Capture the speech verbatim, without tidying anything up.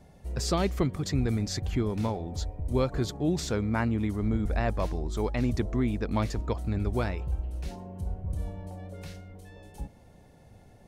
Aside from putting them in secure molds, workers also manually remove air bubbles or any debris that might have gotten in the way.